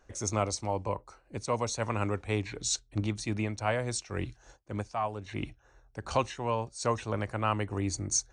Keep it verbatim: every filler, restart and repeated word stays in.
This is not a small book. It's over seven hundred pages and gives you the entire history, the mythology, the cultural, social, and economic reasons